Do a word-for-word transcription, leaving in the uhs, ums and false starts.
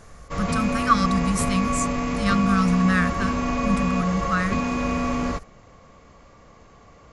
But don't they all do these things, the young girls in America? Winterbourne inquired.